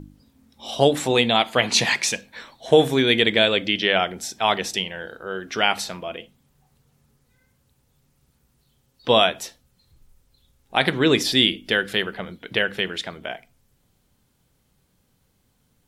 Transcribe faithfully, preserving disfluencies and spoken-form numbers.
Hopefully not Frank Jackson. Hopefully they get a guy like D J Augustine or, or draft somebody. But I could really see Derek Favors coming, Derek Favors coming back.